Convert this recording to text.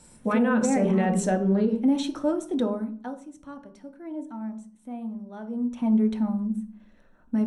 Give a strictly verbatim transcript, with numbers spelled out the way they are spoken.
Why not? Said Ned suddenly. And as she closed the door, Elsie's papa took her in his arms, saying in loving, tender tones, "My